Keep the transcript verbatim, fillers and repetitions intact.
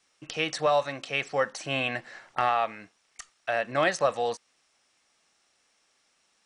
K twelve and K fourteen um, uh, noise levels